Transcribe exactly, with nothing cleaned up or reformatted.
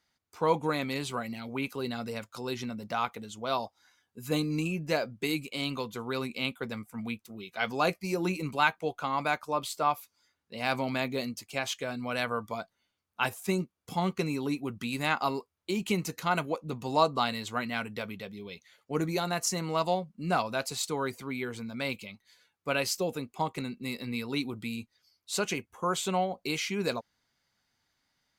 program is right now, weekly. Now they have Collision on the docket as well. They need that big angle to really anchor them from week to week. I've liked the Elite and Blackpool Combat Club stuff. They have Omega and Takeshita and whatever, but I think Punk and the Elite would be that, uh, akin to kind of what the Bloodline is right now to W W E. Would it be on that same level? No, that's a story three years in the making. But I still think Punk and the, and the Elite would be such a personal issue that